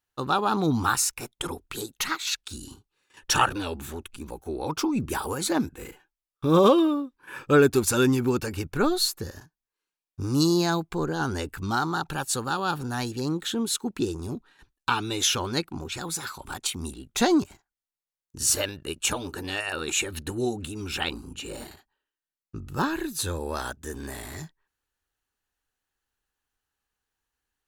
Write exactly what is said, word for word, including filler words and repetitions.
Dawała mu maskę trupiej czaszki, czarne obwódki wokół oczu i białe zęby. O, ale to wcale nie było takie proste. Mijał poranek, mama pracowała w największym skupieniu, a myszonek musiał zachować milczenie. Zęby ciągnęły się w długim rzędzie. Bardzo ładne,